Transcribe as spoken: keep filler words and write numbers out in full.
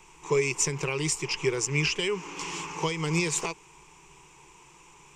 koji centralistički razmišljaju, kojima nije stalo